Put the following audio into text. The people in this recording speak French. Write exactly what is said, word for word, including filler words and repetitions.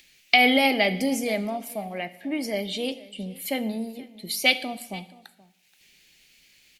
Elle est la deuxième enfant la plus âgée d'une famille de sept enfants.